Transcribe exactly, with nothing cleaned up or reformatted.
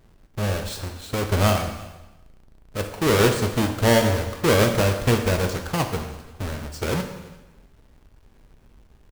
Yes, so can I. Of course, if you call me a crook, I'd take that as a compliment, Rand said.